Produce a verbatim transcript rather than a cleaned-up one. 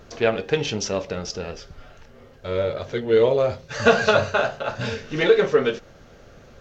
If you're having to pinch himself downstairs. Uh, I think we all are. You've been looking for him.